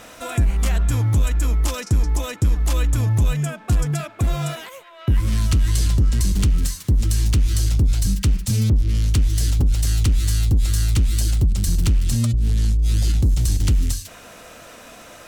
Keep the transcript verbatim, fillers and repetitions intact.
Я тупой, тупой, тупой, тупой, тупой, тупой, тупой.